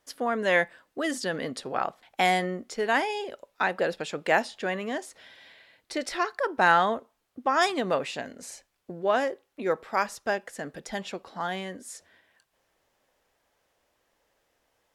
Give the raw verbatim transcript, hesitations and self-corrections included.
transform their wisdom into wealth. And today I've got a special guest joining us to talk about buying emotions, what your prospects and potential clients